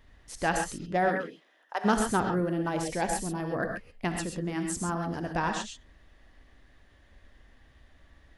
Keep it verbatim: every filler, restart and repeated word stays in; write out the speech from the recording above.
It's dusty, very. I must not ruin a nice dress when I work, answered the man, smiling unabashed.